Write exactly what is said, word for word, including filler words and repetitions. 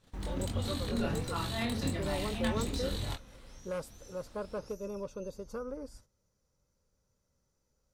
Las, las cartas que tenemos son desechables.